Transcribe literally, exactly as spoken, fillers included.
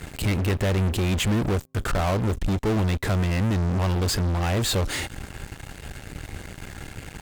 can't get that engagement with the crowd, with people when they come in and want to listen live. So